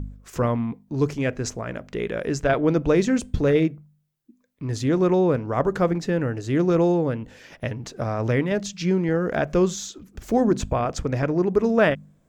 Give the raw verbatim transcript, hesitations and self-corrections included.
from looking at this lineup data is that when the Blazers played Nassir Little and Robert Covington, or Nassir Little and and uh, Larry Nance Junior at those forward spots when they had a little bit of length,